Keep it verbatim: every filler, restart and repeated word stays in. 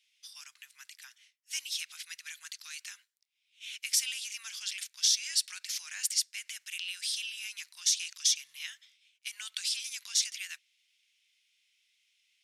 Χωροπνευματικά. Δεν είχε επαφή με την πραγματικότητα. Εξελέγει δήμαρχος Λευκωσίας πρώτη φορά στις πέντε Απριλίου χίλια εννιακόσια είκοσι εννέα, ενώ το χίλια εννιακόσια τριάντα